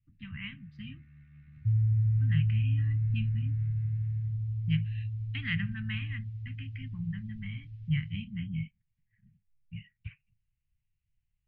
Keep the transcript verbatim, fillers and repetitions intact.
châu Á một xíu, với lại cái uh, chi phí. Dạ, ấy là Đông Nam Á anh, cái cái cái vùng Đông Nam Á. Dạ, ý là vậy.